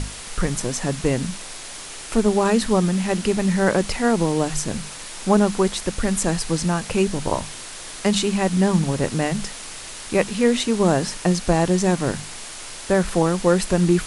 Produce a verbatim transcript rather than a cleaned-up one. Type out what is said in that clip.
Princess had been. For the wise woman had given her a terrible lesson, one of which the princess was not capable, and she had known what it meant. Yet here she was, as bad as ever, therefore worse than before.